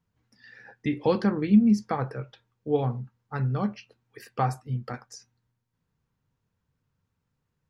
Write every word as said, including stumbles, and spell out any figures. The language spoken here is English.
The outer rim is battered, worn, and notched with past impacts.